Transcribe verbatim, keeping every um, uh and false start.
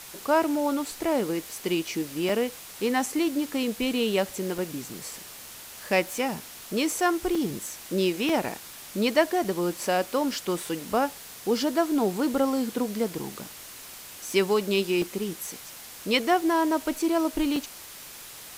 карму он устраивает встречу Веры и наследника империи яхтенного бизнеса. Хотя ни сам принц, ни Вера не догадываются о том, что судьба уже давно выбрала их друг для друга. Сегодня ей тридцать. Недавно она потеряла приличие